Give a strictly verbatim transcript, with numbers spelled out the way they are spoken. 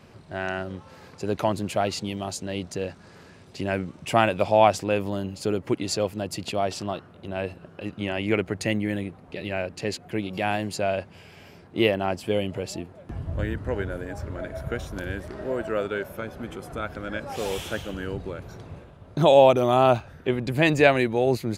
Um, so the concentration you must need to, to, you know, train at the highest level and sort of put yourself in that situation. Like, you know, you know, you got to pretend you're in a, you know, a Test cricket game. So, yeah, no, it's very impressive. Well, you probably know the answer to my next question then is, what would you rather do, face Mitchell Starc in the nets or take on the All Blacks? Oh, I don't know. It depends how many balls from